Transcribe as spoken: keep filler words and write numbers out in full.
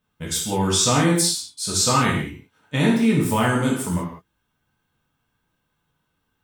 explores science, society, and the environment from a